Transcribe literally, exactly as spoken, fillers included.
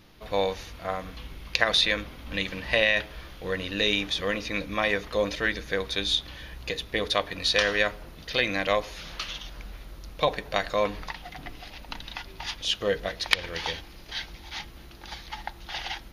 of um, calcium and even hair or any leaves or anything that may have gone through the filters gets built up in this area. You clean that off, pop it back on, screw it back together again.